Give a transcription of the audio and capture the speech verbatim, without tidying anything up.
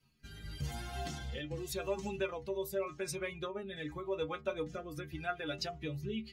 El Borussia Dortmund derrotó dos cero al P S V Eindhoven en el juego de vuelta de octavos de final de la Champions League.